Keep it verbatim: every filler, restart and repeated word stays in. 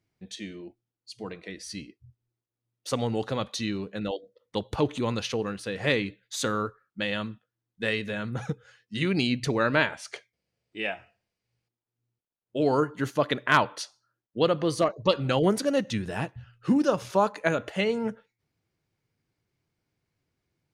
to Sporting K C. Someone will come up to you and they'll they'll poke you on the shoulder and say, "Hey, sir, ma'am, they, them, you need to wear a mask." Yeah. Or you're fucking out. What a bizarre... But no one's going to do that. Who the fuck, as a paying